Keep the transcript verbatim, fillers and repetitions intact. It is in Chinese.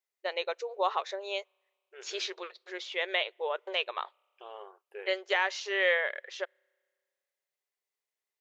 的那个中国好声音，嗯、其实不是学美国的那个吗？啊，对，人家是是